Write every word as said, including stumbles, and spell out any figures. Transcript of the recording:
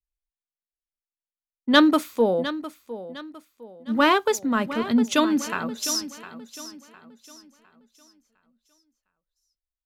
Number four. Number four. Number four. Where was Michael Where and was John's Michael house? And John's house?